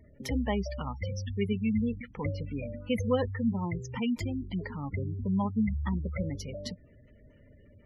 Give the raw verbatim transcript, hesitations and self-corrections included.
Brighton-based artist with a unique point of view. His work combines painting and carving, the modern and the primitive.